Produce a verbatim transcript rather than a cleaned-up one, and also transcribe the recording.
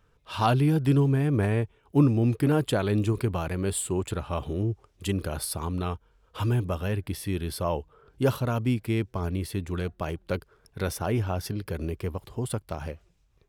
हालिया दिनों में मैं उन मुमकिन चैलेंजों के बारे में सोच रहा हूँ जिनका सामना हमें बगैर किसी रिसाव या खराबी के पानी से जुड़े पाइप तक रसाई हासिल करने के वक्त हो सकता है।